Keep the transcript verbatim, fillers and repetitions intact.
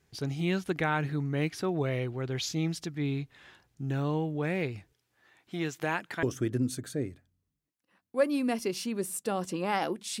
And he is the God who makes a way where there seems to be no way. He is that kind of... Of course, we didn't succeed. When you met her, she was starting out. She